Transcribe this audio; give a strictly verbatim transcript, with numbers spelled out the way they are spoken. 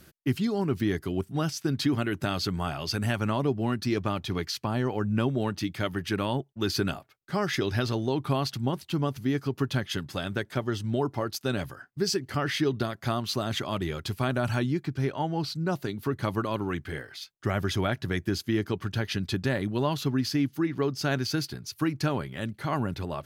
If you own a vehicle with less than two hundred thousand miles and have an auto warranty about to expire or no warranty coverage at all, listen up. CarShield has a low-cost month-to-month vehicle protection plan that covers more parts than ever. Visit carshield.com slash audio to find out how you could pay almost nothing for covered auto repairs. Drivers who activate this vehicle protection today will also receive free roadside assistance, free towing, and car rental options.